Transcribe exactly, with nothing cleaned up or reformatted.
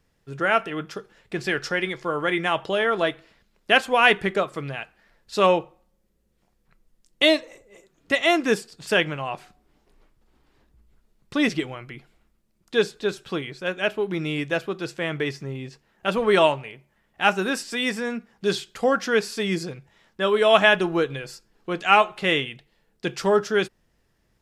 the draft, they would tr- consider trading it for a ready-now player. Like, that's what I pick up from that. So, and to end this segment off, please get Wemby. Just, just please. That, that's what we need. That's what this fan base needs. That's what we all need. After this season, this torturous season that we all had to witness without Cade, the torturous